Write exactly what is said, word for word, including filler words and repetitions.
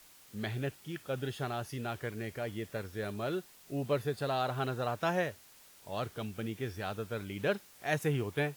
मेहनत की कद्र शनासी ना करने का ये तर्ज अमल ऊपर से चला आ रहा नजर आता है और कंपनी के ज्यादातर लीडर ऐसे ही होते हैं।